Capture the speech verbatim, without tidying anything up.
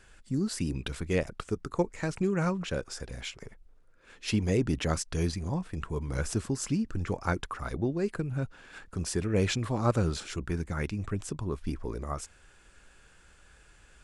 "You seem to forget that the cook has neuralgia," said Ashley. "She may be just dozing off into a merciful sleep, and your outcry will waken her. Consideration for others should be the guiding principle of people in our